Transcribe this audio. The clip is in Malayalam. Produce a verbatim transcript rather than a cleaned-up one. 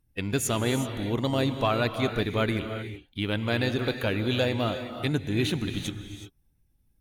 എന്റെ സമയം പൂർണ്ണമായും പാഴാക്കിയ പരിപാടിയിൽ ഇവന്റ് മാനേജറുടെ കഴിവില്ലായ്മ എന്നെ ദേഷ്യം പിടിപ്പിച്ചു.